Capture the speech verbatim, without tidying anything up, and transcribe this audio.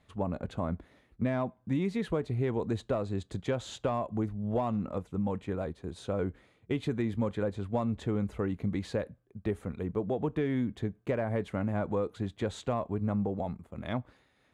one at a time. Now, the easiest way to hear what this does is to just start with one of the modulators. So each of these modulators, one, two, and three, can be set differently. But what we'll do to get our heads around how it works is just start with number one for now.